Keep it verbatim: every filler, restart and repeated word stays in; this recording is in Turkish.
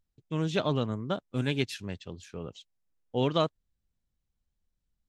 teknoloji alanında öne geçirmeye çalışıyorlar. Orada